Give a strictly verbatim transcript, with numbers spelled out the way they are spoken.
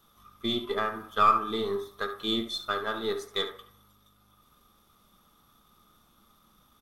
Pete and John Lynch, the kids finally escaped.